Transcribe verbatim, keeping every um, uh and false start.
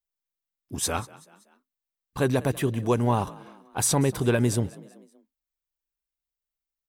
Où ça? Près de la pâture du Bois Noir, à cent mètres de la maison.